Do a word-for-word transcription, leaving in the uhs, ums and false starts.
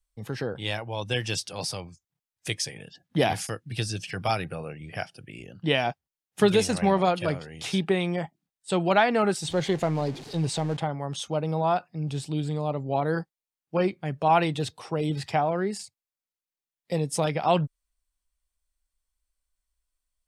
for sure. Yeah, well, they're just also fixated. Yeah. For, because if you're a bodybuilder, you have to be in. Yeah. For this, it's more about calories. like keeping. So what I notice, especially if I'm like in the summertime where I'm sweating a lot and just losing a lot of water weight, my body just craves calories. And it's like, I'll